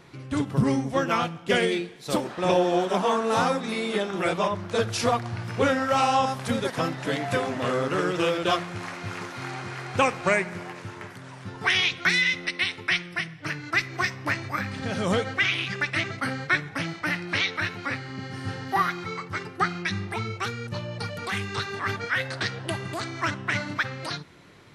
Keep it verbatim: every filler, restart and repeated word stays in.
To prove we're not gay, so blow the horn loudly and rev up the truck. We're off to the country to murder the duck. Duck break.